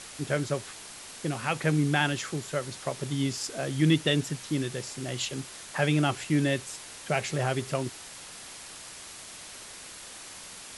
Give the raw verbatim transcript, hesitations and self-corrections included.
in terms of, you know, how can we manage full service properties, uh, unit density in a destination, having enough units to actually have its own